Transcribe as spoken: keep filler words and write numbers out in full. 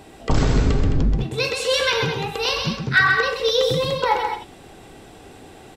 पिछले छह महीने से आपने फीस नहीं भरी।